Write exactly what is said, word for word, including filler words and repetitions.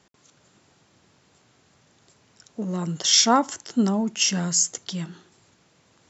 ландшафт на участке